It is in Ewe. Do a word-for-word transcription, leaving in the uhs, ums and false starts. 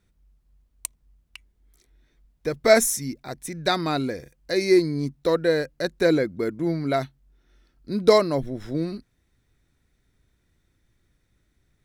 Teƒe si ati dama le eye nyi tɔ ɖe ete le gbe ɖum la, ŋdɔ nɔ ŋuŋum.